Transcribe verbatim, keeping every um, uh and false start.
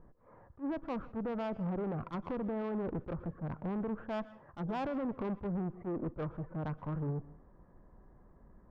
Tu začal študovať hru na akordeóne u profesora Ondruša a zároveň kompozíciu u profesora Korní.